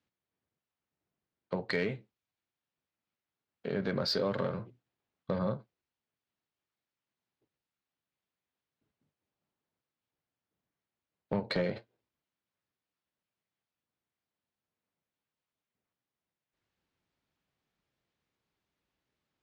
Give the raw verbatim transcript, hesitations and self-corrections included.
Ok, es demasiado raro. Ajá. Ok,